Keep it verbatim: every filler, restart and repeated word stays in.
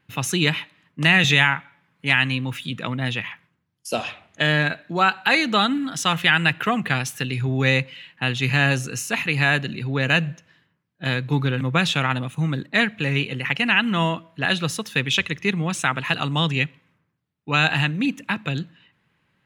فصيح ناجع يعني مفيد أو ناجح. صح. آه وأيضا صار في عنا كرومكاست اللي هو الجهاز السحري هذا اللي هو رد آه جوجل المباشر على مفهوم الإيربلاي اللي حكينا عنه لأجل الصدفة بشكل كتير موسع بالحلقة الماضية، وأهمية أبل